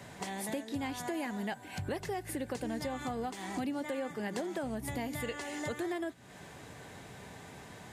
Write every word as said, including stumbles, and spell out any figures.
素敵な人や物、ワクワクすることの情報を森本陽子がどんどんお伝えする大人の